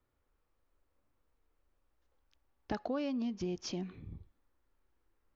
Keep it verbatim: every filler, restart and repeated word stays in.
Такое не дети.